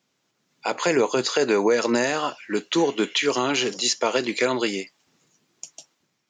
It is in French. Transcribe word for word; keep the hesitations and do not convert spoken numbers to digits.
Après le retrait de Werner, le Tour de Thuringe disparaît du calendrier.